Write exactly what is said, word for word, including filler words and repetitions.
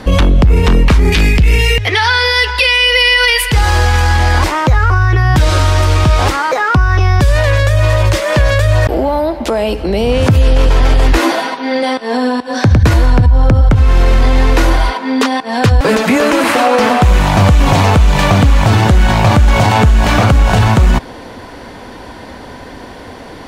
Break me. We're beautiful.